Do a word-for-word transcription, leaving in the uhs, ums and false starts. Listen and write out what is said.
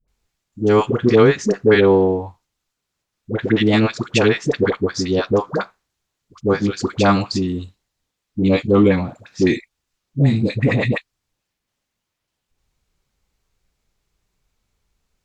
Yo prefiero este, pero preferiría no escuchar este, pero pues si ya toca, pues lo escuchamos y, y no hay problema. Sí.